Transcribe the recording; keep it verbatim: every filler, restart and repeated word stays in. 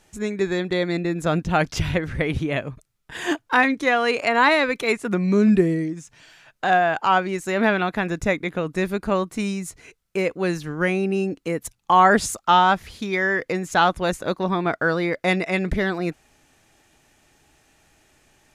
Listening to Them Damn Indians on Talk Jive Radio. I'm Kelly, and I have a case of the Mondays. Uh, obviously, I'm having all kinds of technical difficulties. It was raining its arse off here in Southwest Oklahoma earlier, and, and apparently